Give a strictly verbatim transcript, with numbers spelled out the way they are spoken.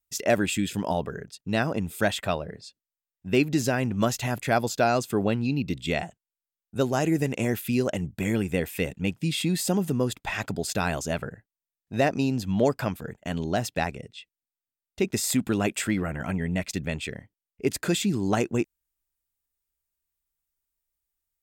ever shoes from Allbirds, now in fresh colors. They've designed must-have travel styles for when you need to jet. The lighter-than-air feel and barely-there fit make these shoes some of the most packable styles ever. That means more comfort and less baggage. Take the super light Tree Runner on your next adventure. Its cushy, lightweight